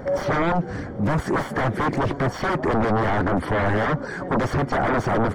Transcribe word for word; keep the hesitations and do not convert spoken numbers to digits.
Was ist da wirklich passiert in den Jahren vorher? Und das hat ja alles eine